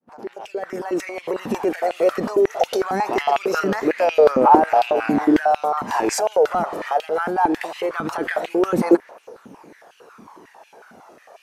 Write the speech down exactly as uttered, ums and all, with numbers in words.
tapi betul ada lagi yang boleh kita tak kata tu. Okey bang, kita boleh share eh. Betul. Alhamdulillah. So bang, halang-halang kita dah bercakap dua, saya nak